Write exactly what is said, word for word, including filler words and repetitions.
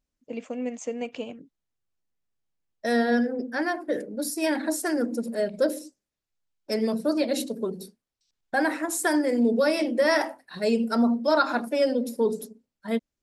تليفون من سن كام؟ أم، انا في- بصي انا حاسه ان الطف- الطفل المفروض يعيش طفولته. فانا حاسه ان الموبايل ده هيبقى مقبره حرفيا لطفولته.